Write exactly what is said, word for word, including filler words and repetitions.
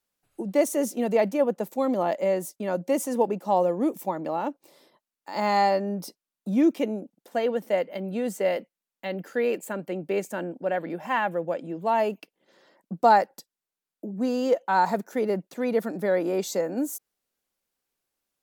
this is, you know, the idea with the formula is, you know, this is what we call the root formula. And you can play with it and use it and create something based on whatever you have or what you like. But we uh, have created three different variations.